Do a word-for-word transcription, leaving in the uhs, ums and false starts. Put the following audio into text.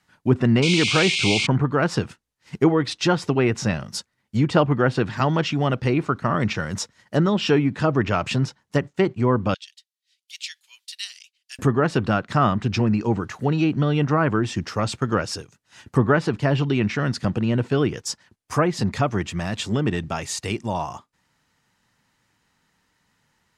with the Name Your Price tool from Progressive. It works just the way it sounds. You tell Progressive how much you want to pay for car insurance, and they'll show you coverage options that fit your budget. Get your quote today at Progressive dot com to join the over twenty-eight million drivers who trust Progressive. Progressive Casualty Insurance Company and Affiliates. Price and coverage match limited by state law.